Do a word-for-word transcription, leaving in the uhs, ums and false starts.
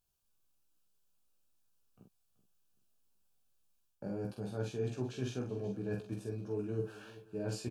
Evet, mesela şeye çok şaşırdım, o Brad Pitt'in rolü gerçekten